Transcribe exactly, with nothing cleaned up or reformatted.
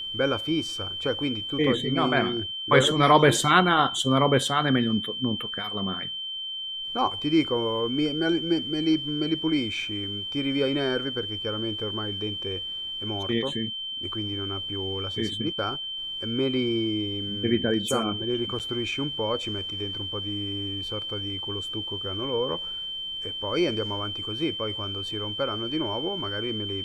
bella fissa, cioè quindi tu Sì, sì, no, beh, toglimi le poi se una roba è radici. sana, se una roba è sana è meglio non, to- non toccarla mai. No, ti dico, mi- me, me- me li, me li pulisci, tiri via i nervi perché chiaramente ormai il dente è Sì, morto sì, e quindi non ha più la sì, sì, sensibilità, e me li, mh, diciamo, me devitalizzato, li sì. ricostruisci un po', ci metti dentro un po' di sorta di quello stucco che hanno loro e poi andiamo avanti così, poi quando si romperanno di nuovo magari me li,